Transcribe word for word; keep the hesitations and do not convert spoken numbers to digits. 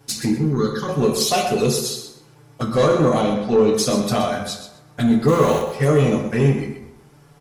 people were a couple of cyclists, a gardener I employed sometimes, and a girl carrying a baby.